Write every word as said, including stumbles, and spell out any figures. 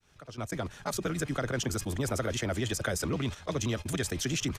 Katarzyna Cygan, a w Superlidze Piłkarek Ręcznych zespół z Gniezna zagra dzisiaj na wyjeździe z E K S-em Lublin o godzinie dwudziestej trzydzieści.